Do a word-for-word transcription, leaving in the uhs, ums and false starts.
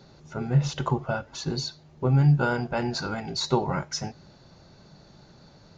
For mystical purposes, women burn benzoin in stall racks in